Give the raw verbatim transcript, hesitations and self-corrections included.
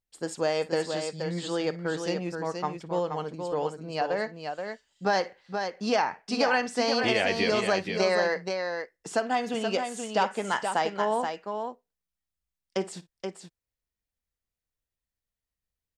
this way. If there's way, just there's usually just a person usually a who's person more comfortable in one of these roles than the other. Than the other. But but yeah, do you yeah. get what I'm saying? Yeah, yeah, it feels yeah, like yeah, they're like they're sometimes when sometimes you get when stuck, you get in, that stuck cycle, in that cycle, it's it's